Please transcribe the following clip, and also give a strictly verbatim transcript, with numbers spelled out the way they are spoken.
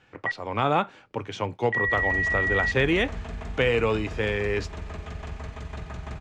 pasado nada, porque son coprotagonistas de la serie, pero dices...